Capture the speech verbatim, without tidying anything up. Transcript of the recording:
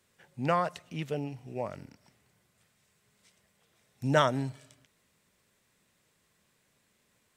Not even one. None.